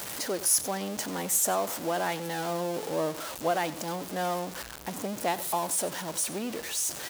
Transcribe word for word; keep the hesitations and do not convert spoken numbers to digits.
to explain to myself what I know or what I don't know, I think that also helps readers.